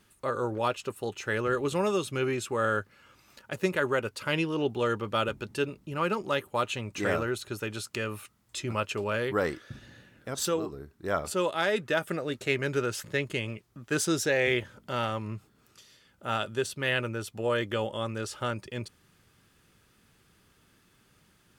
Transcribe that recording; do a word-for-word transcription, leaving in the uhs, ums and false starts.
or, or watched a full trailer. It was one of those movies where I think I read a tiny little blurb about it, but didn't, you know, I don't like watching trailers because yeah. they just give too much away. Right. Absolutely. So, yeah. So I definitely came into this thinking this is a, um, uh, this man and this boy go on this hunt into